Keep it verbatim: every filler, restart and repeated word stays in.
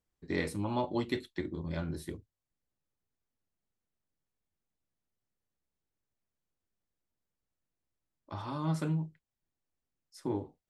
て、そのまま置いていくっていうこともやるんですよ。ああ、それも、そう。